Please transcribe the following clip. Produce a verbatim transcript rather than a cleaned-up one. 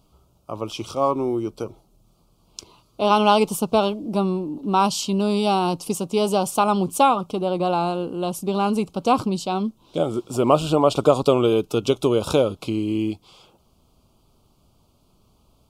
אבל שחררנו יותר. ערן, אולי רגע תספר גם מה השינוי התפיסתי הזה עשה למוצר, כדי רגע להסביר לאן זה התפתח משם. כן, זה, זה משהו שממש לקח אותנו לטראג'קטורי אחר, כי